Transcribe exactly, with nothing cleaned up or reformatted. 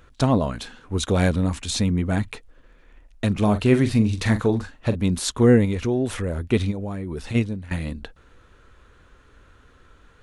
Starlight was glad enough to see me back, and like everything he tackled, had been squaring it all for our getting away with head and hand.